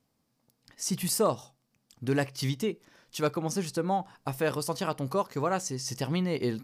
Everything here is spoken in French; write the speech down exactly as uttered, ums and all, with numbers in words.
Si tu sors de l'activité, tu vas commencer justement à faire ressentir à ton corps que voilà, c'est terminé. Et